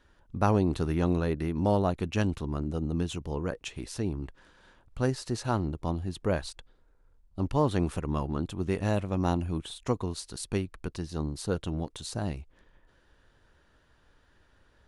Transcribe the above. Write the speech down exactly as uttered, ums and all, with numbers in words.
bowing to the young lady more like a gentleman than the miserable wretch he seemed, placed his hand upon his breast, and pausing for a moment with the air of a man who struggles to speak but is uncertain what to say,